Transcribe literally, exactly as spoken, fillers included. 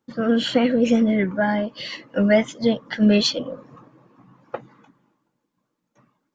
It was represented by a resident commissioner.